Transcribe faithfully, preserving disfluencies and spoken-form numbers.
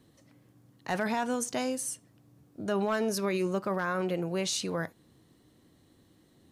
Ever have those days? The ones where you look around and wish you were